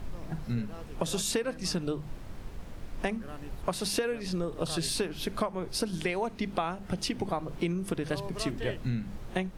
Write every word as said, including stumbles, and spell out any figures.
Mm. Og så sætter de sig ned, ikke? Og så sætter de sig ned, og så, så, så, kommer, så laver de bare partiprogrammet inden for det respektive der. Mm. Ikke?